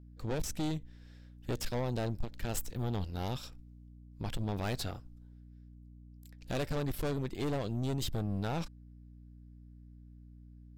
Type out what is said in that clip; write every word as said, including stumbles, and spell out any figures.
Kowalski, wir trauern deinem Podcast immer noch nach. Mach doch mal weiter. Leider kann man die Folge mit Ela und mir nicht mehr nach